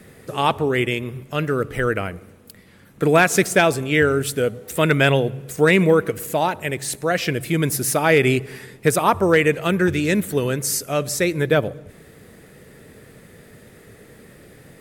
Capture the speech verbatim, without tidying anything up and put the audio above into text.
operating under a paradigm. For the last six thousand years, the fundamental framework of thought and expression of human society has operated under the influence of Satan the devil.